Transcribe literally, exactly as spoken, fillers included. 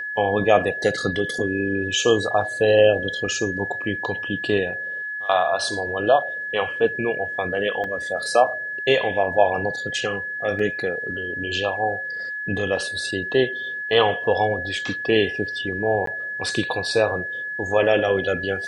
On regarde, il y a peut-être d'autres choses à faire, d'autres choses beaucoup plus compliquées à, à ce moment-là. Et en fait, nous, en fin d'année, on va faire ça et on va avoir un entretien avec euh, le, le gérant de la société et on pourra en discuter effectivement en ce qui concerne, voilà là où il a bien